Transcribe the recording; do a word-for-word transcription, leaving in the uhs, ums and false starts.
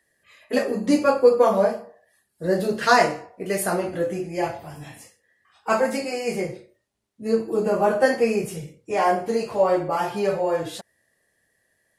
એટલે ઉદ્દીપક કોઈ પણ હોય રજૂ થાય એટલે સામે પ્રતિક્રિયા આપવાના છે. આપણે જે કહીએ છીએ જે વર્તન કહીએ છીએ એ આંતરિક હોય, બાહ્ય હોય,